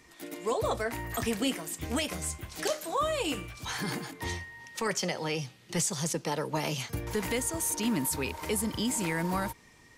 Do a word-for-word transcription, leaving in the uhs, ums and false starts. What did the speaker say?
Roll over. Okay, wiggles, wiggles. Good boy. Fortunately, Bissell has a better way. The Bissell Steam and Sweep is an easier and more